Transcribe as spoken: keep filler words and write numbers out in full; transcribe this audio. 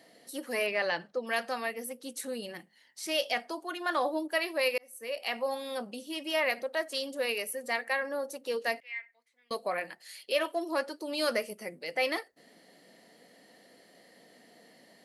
কি হয়ে গেলাম, তোমরা তো আমার কাছে কিছুই না। সে এত পরিমাণ অহংকারী হয়ে গেছে এবং বিহেভিয়ার এতটা চেঞ্জ হয়ে গেছে, যার কারণে হচ্ছে কেউ তাকে আর পছন্দ করে না। এরকম হয়তো তুমিও দেখে থাকবে, তাই না?